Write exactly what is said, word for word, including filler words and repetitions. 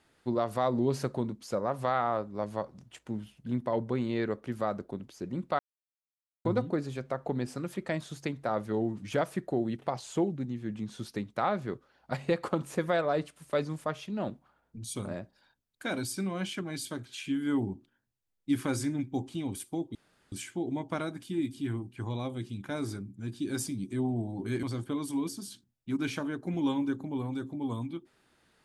Tipo, lavar a louça quando precisa lavar, lavar, tipo, limpar o banheiro, a privada quando precisa limpar. Quando a Uhum. coisa já tá começando a ficar insustentável, ou já ficou e passou do nível de insustentável, aí é quando você vai lá e, tipo, faz um faxinão, Só. né? Cara, você não acha mais factível ir fazendo um pouquinho aos poucos? Tipo, uma parada que, que, que rolava aqui em casa é que, assim, eu, eu usava pelas louças e eu deixava ir acumulando, e acumulando, e acumulando.